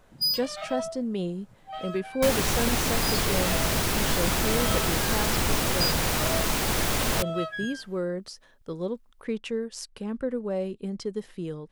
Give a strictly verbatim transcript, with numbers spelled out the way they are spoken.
Just trust in me, and before the sun sets again, you shall hear that your task is done." And with these words, the little creature scampered away into the field.